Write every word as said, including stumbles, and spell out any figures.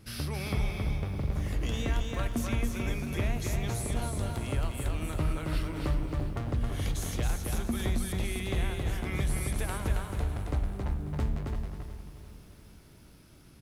Шум, я противным песням соловьев нахожу. Сердцу близкие места.